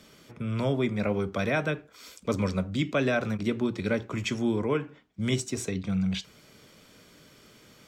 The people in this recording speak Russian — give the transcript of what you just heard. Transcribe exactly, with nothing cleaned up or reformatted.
новый мировой порядок, возможно, биполярный, где будет играть ключевую роль вместе с Соединенными Штатами.